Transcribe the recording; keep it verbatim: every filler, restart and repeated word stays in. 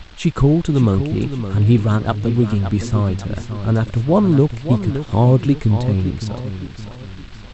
She called to the monkey, and he ran up the rigging beside her, and after one look he could hardly contain himself.